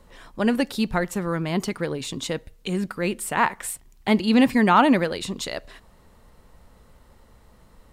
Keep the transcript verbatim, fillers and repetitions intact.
One of the key parts of a romantic relationship is great sex. And even if you're not in a relationship,